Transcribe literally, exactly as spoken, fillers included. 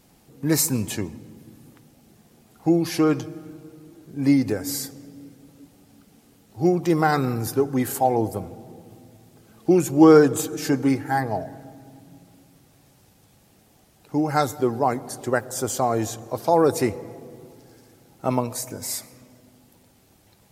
listen to? Who should lead us? Who demands that we follow them? Whose words should we hang on? Who has the right to exercise authority amongst us?